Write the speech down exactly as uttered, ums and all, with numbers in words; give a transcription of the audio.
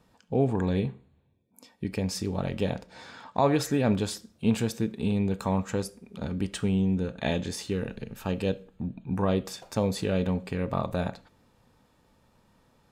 overlay, you can see what I get. Obviously, I'm just interested in the contrast uh, between the edges here. If I get bright tones here, I don't care about that.